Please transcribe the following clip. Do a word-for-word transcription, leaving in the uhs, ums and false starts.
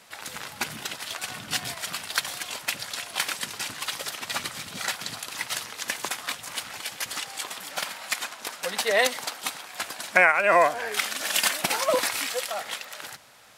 Polizia, eh? Eh, andiamo.